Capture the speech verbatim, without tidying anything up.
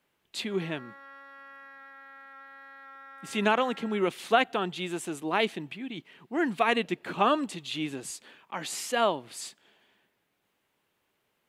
to him. You see, not only can we reflect on Jesus' life and beauty, we're invited to come to Jesus ourselves.